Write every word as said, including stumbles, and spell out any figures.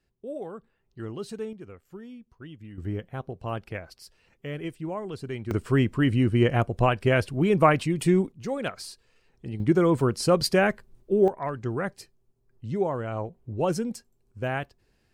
or you're listening to the free preview via Apple Podcasts. And if you are listening to the free preview via Apple Podcast, we invite you to join us. And you can do that over at Substack, or our direct U R L wasn't that